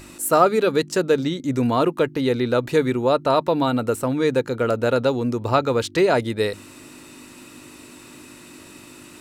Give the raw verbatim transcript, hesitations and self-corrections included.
ಸಾವಿರ ವೆಚ್ಚದಲ್ಲಿ ಇದು ಮಾರುಕಟ್ಟೆಯಲ್ಲಿ ಲಭ್ಯವಿರುವ ತಾಪಮಾನದ ಸಂವೇದಕಗಳ ದರದ ಒಂದು ಭಾಗವಷ್ಟೇ ಆಗಿದೆ.